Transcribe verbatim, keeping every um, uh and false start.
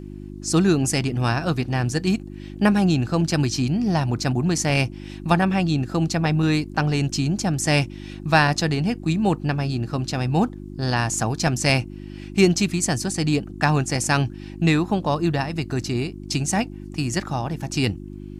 Số lượng xe điện hóa ở Việt Nam rất ít. Năm hai nghìn không trăm mười chín là một trăm bốn mươi xe, vào năm hai nghìn không trăm hai mươi tăng lên chín trăm xe và cho đến hết quý một năm hai nghìn không trăm hai mươi mốt là sáu trăm xe. Hiện chi phí sản xuất xe điện cao hơn xe xăng, nếu không có ưu đãi về cơ chế, chính sách thì rất khó để phát triển.